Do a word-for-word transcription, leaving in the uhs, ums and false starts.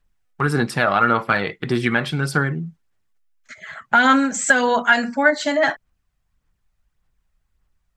What does it entail? I don't know if I did you mention this already? Um, so unfortunately,